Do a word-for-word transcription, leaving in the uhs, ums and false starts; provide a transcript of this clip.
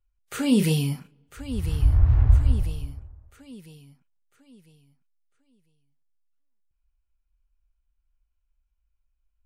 Preview, preview, preview, preview, preview.